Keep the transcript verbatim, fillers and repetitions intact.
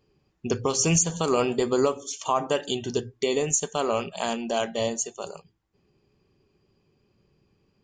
The prosencephalon develops further into the telencephalon and the diencephalon.